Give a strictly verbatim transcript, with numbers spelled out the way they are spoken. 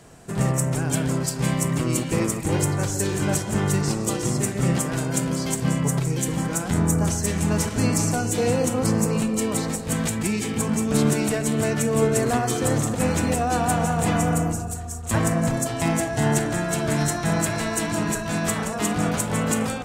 Y te muestras en las noches más serenas, porque tú cantas en las risas de los niños y tu luz brilla en medio de las estrellas.